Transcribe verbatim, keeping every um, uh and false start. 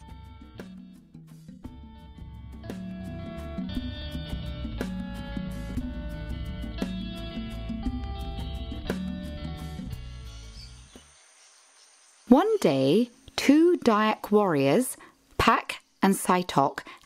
One day, two Dayak warriors, Pak and Saitok,